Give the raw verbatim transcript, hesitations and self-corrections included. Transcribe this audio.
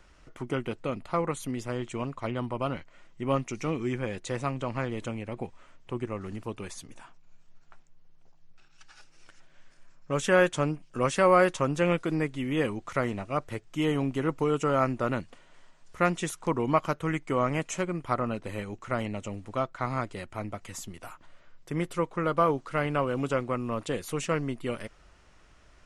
부결됐던 타우러스 미사일 지원 관련 법안을 이번 주 중 의회에 재상정할 예정이라고 독일 언론이 보도했습니다. 러시아의 전, 러시아와의 전쟁을 끝내기 위해 우크라이나가 백기의 용기를 보여줘야 한다는 프란치스코 로마 가톨릭 교황의 최근 발언에 대해 우크라이나 정부가 강하게 반박했습니다. 드미트로 쿨레바 우크라이나 외무장관은 어제 소셜미디어